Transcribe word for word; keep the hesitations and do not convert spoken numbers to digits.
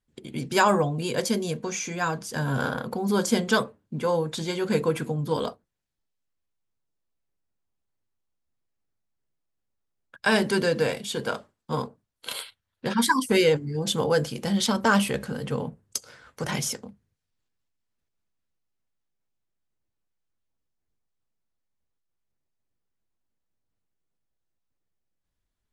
比比较容易，而且你也不需要呃工作签证，你就直接就可以过去工作了。哎，对对对，是的，嗯，然后上学也没有什么问题，但是上大学可能就不太行。